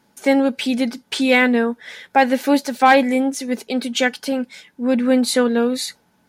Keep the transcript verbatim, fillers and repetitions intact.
Then repeated piano by the first violins with interjecting woodwind solos.